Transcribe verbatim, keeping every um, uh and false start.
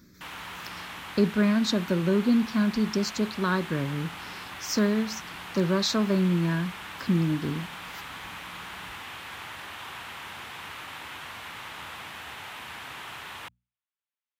A branch of the Logan County District Library serves the Rushsylvania community.